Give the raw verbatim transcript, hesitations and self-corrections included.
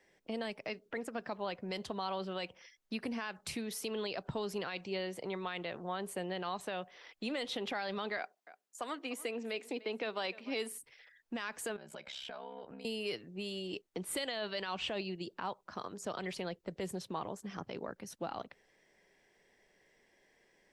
And like it brings up a couple like mental models of like you can have two seemingly opposing ideas in your mind at once. And then also you mentioned Charlie Munger. Some of these things makes me think of like his maxim is like, show me the incentive and I'll show you the outcome. So understand like the business models and how they work as well. Like